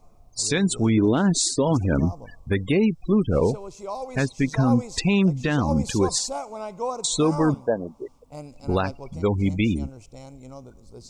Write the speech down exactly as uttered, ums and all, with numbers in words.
Since we last saw him, the gay Pluto has become tamed down to a sober Benedict, black though he be.